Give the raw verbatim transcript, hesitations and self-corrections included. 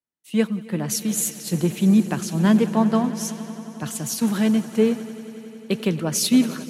affirme que la Suisse se définit par son indépendance, par sa souveraineté et qu'elle doit suivre